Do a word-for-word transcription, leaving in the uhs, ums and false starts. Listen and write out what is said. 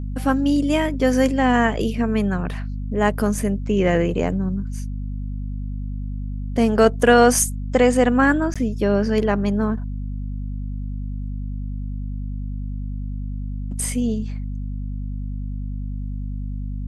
Familia, yo soy la hija menor, la consentida, dirían unos. Tengo otros tres hermanos y yo soy la menor. Sí,